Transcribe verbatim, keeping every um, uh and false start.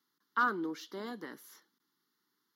annorstädes